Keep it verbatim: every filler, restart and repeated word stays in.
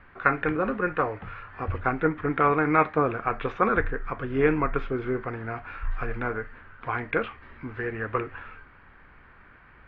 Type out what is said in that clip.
Content தானே print ஆகும். அப்போ கண்டென்ட் பிரிண்ட் ஆகுதுன்னா என்ன அர்த்தம் இல்லை, அட்ரஸ் தானே இருக்குது. அப்போ ஏன்னு மட்டும் ஸ்பெசிஃபை பண்ணிங்கன்னா அது என்னது, பாயிண்டர் வேரியபிள்.